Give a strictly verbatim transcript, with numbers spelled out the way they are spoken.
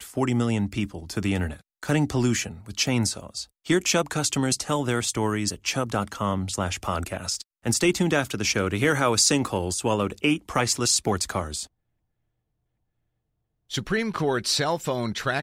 connect forty million people to the internet, cutting pollution with chainsaws. Hear Chubb customers tell their stories at chubb.com slash podcast. And stay tuned after the show to hear how a sinkhole swallowed eight priceless sports cars. Supreme Court cell phone track